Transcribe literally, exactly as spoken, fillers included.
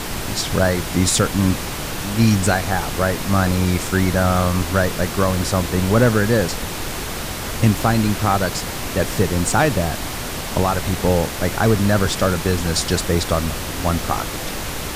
right? These certain needs I have, right? Money, freedom, right? Like growing something, whatever it is. And finding products that fit inside that. A lot of people, like I would never start a business just based on one product.